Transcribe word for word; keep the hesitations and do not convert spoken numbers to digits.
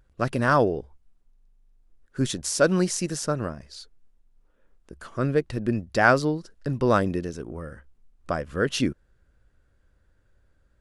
like an owl who should suddenly see the sunrise. The convict had been dazzled and blinded, as it were, by virtue.